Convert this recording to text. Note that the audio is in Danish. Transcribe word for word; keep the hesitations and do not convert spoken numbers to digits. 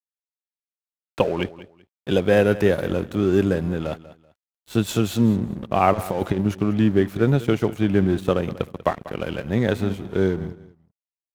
dårlig. Eller hvad er der der, eller du ved et eller andet, eller... Så, så sådan retter for, okay, nu skal du lige væk fra den her situation, fordi lige om lidt, så er der en, der får bank, eller et eller andet, ikke? Altså, øh,